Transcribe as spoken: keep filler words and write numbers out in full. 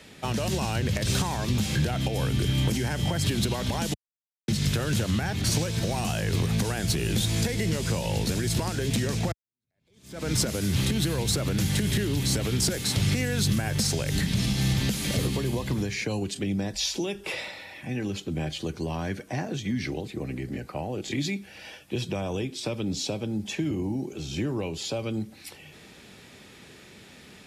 Found online at carm dot org. When you have questions about Bible, turn to Matt Slick Live for answers. Taking your calls and responding to your questions. eight seven seven, two zero seven, two two seven six. Here's Matt Slick. Hey everybody, welcome to the show. It's me, Matt Slick, and you're listening to Matt Slick Live. As usual, if you want to give me a call, it's easy. Just dial eight seven seven, two zero seven,